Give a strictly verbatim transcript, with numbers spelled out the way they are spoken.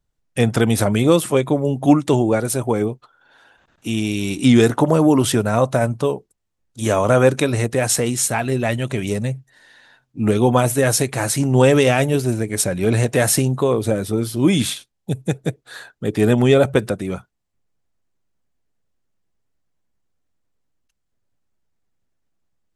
Entre mis amigos fue como un culto jugar ese juego y, y ver cómo ha evolucionado tanto y ahora ver que el G T A seis sale el año que viene, luego más de hace casi nueve años desde que salió el G T A cinco, o sea, eso es, uy, me tiene muy a la expectativa.